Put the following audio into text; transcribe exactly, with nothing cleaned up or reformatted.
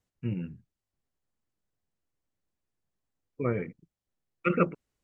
嗯，对，这个